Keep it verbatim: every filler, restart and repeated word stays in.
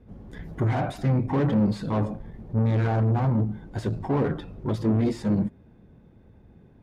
Perhaps the importance of Niranam as a port was the reason.